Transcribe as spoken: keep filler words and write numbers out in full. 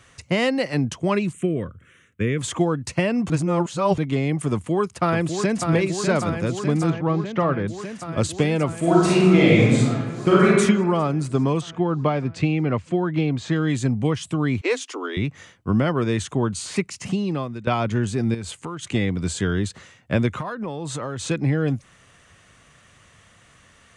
ten and twenty-four. They have scored ten plus no result a game for the fourth time the fourth since time, May seventh. Time, That's when this time, run started. Time, a span of fourteen games, thirty-two runs, the most scored by the team in a four-game series in Busch three history. Remember, they scored sixteen on the Dodgers in this first game of the series. And the Cardinals are sitting here in